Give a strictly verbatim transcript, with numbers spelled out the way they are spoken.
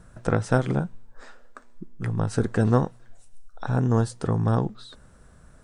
trazarla lo más cercano a nuestro mouse.